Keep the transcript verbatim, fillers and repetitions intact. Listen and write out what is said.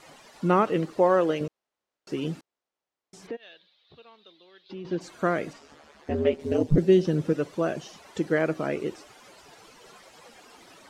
not in quarreling. Instead, put on the Lord Jesus Christ and make no provision for the flesh to gratify its